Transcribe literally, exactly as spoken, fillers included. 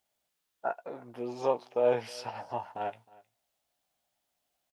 أ بالضبط أيوه الصراحة.